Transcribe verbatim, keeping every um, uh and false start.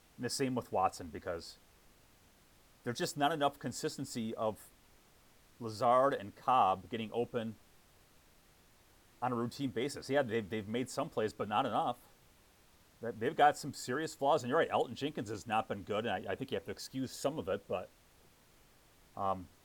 And the same with Watson, because there's just not enough consistency of Lazard and Cobb getting open on a routine basis. Yeah, they've, they've made some plays, but not enough. They've got some serious flaws, and you're right, Elgton Jenkins has not been good, and I, I think you have to excuse some of it, but um,